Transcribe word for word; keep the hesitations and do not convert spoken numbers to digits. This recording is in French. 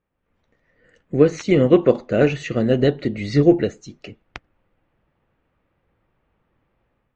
Voici un reportage sur un adepte du zéro plastique.